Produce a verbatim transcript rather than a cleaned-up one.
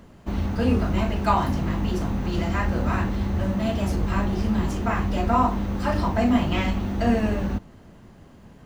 ก็อยู่กับแม่ไปก่อนใช่ไหมปีสองปีแล้วถ้าเกิดว่าเออแม่แกสุขภาพดีขึ้นมาใช่ป่ะแกก็ค่อยขอไปใหม่ไงเออ